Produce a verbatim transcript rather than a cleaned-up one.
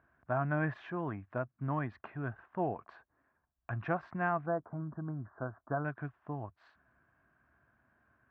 Thou knowest surely that noise killeth thought, and just now there came to me such delicate thoughts.